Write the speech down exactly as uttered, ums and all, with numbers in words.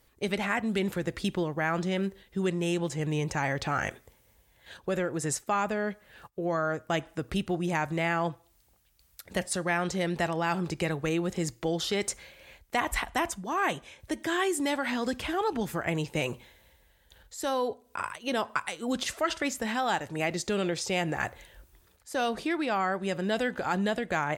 if it hadn't been for the people around him who enabled him the entire time. Whether it was his father or like the people we have now that surround him, that allow him to get away with his bullshit. That's that's why the guy's never held accountable for anything. So, uh, you know, I, which frustrates the hell out of me. I just don't understand that. So here we are. We have another another guy,